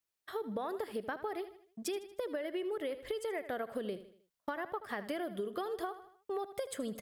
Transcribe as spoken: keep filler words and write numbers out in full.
ବନ୍ଦ ହେବା ପରେ ଯେତେବେଳେ ବି ମୁଁ ରେଫ୍ରିଜରେଟର ଖୋଲେ ଖରାପ ଖାଦ୍ୟର ଦୁର୍ଗନ୍ଧ ମୋତେ ଛୁଇଁଥାଏ।